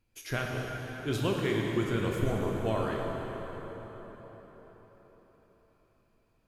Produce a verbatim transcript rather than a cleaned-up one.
Chapel is located within a former quarry.